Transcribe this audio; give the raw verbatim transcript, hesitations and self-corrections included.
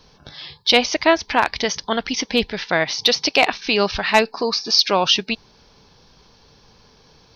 Jessica's practised on a piece of paper first, just to get a feel for how close the straw should be.